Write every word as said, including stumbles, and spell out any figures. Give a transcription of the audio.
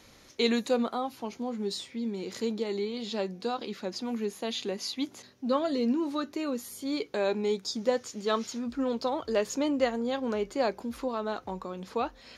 Et le tome un, franchement, je me suis mais régalée, j'adore, il faut absolument que je sache la suite. Dans les nouveautés aussi, euh, mais qui datent d'il y a un petit peu plus longtemps, la semaine dernière, on a été à Conforama, encore une fois.